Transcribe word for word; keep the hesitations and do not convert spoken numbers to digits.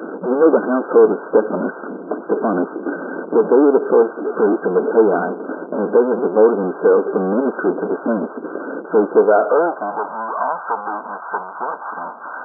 You know the household of Stephanus, Stephanus, that they were the first fruits of Achaia, and they had devoted themselves to ministry to the saints. So he says, I urge you that you also be in subjection